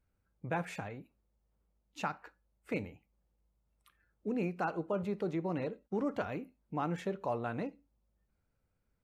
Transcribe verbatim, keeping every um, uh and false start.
ব্যবসায়ী চাক ফিনি। উনি তার উপার্জিত জীবনের পুরোটাই মানুষের কল্যাণে